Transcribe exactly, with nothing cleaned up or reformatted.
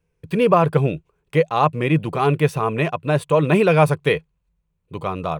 کتنی بار کہوں کہ آپ میری دکان کے سامنے اپنا اسٹال نہیں لگا سکتے؟ (دکاندار)